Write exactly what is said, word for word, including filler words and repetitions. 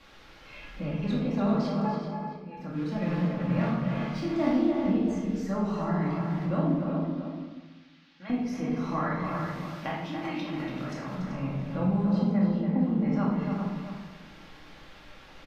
네, 계속해서 심박수에서 묘사를 하는 건데요. 심장이 "It's so hard." 너무 makes it hard. 딱히 하게 한다는 거죠. 네, 너무 심장이 흥분돼서